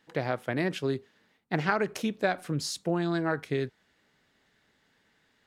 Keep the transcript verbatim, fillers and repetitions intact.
to have financially, and how to keep that from spoiling our kids.